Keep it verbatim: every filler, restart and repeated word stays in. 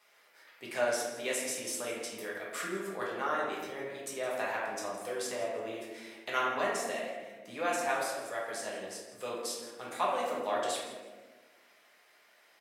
because the S E C is slated to either approve or deny the Ethereum E T F. That happens on Thursday, I believe. And on Wednesday, the U S House of Representatives votes on probably the largest